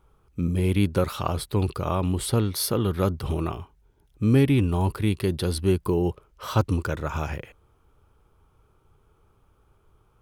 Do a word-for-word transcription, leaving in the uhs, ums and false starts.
میری درخواستوں کا مسلسل رد ہونا میری نوکری کے جذبے کو ختم کر رہا ہے۔